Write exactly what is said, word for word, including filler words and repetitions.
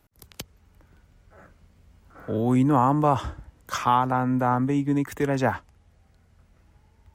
오이노 안 봐. 가난 담배 이그네 그때라자.